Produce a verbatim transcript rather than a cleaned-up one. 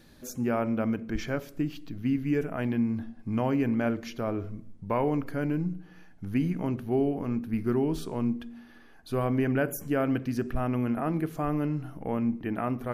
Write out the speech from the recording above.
letzten Jahren damit beschäftigt, wie wir einen neuen Melkstall bauen können, wie und wo und wie groß. Und so haben wir im letzten Jahr mit diesen Planungen angefangen und den Antrag